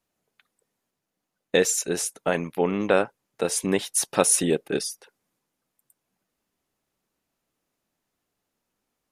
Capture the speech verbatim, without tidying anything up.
Es ist ein Wunder, dass nichts passiert ist.